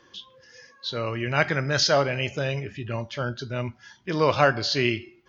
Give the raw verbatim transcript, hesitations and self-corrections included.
So you're not going to miss out anything if you don't turn to them. It's a little hard to see